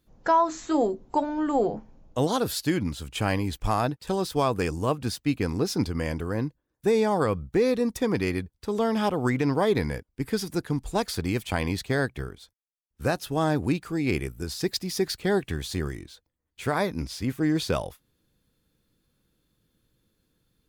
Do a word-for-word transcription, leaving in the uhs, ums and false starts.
高速公路 A lot of students of Chinese Pod tell us while they love to speak and listen to Mandarin, they are a bit intimidated to learn how to read and write in it because of the complexity of Chinese characters. That's why we created the sixty-six Characters series. Try it and see for yourself.